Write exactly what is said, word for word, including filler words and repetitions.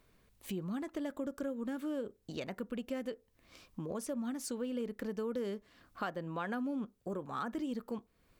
விமானத்துல கொடுக்கிற உணவு எனக்கு பிடிக்காது. மோசமான சுவையில இருக்கிறதோடு அதன் மணமும் ஒரு மாதிரி இருக்கும்.